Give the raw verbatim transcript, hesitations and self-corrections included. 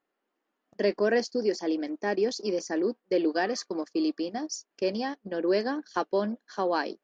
Recorre estudios alimentarios y de salud de lugares como Filipinas, Kenia, Noruega, Japón, Hawái.